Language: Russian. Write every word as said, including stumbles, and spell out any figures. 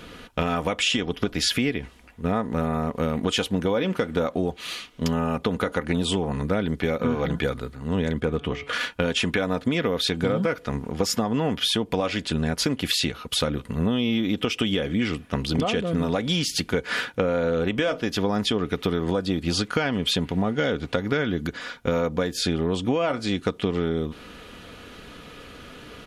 вообще вот в этой сфере. Да, вот сейчас мы говорим, когда о, о том, как организована, да, Олимпиа... mm-hmm. Олимпиада, ну и Олимпиада тоже, чемпионат мира во всех городах, mm-hmm. там в основном все положительные оценки всех абсолютно. Ну и, и то, что я вижу, там замечательная да, да, логистика, ребята, эти волонтеры, которые владеют языками, всем помогают и так далее, бойцы Росгвардии, которые...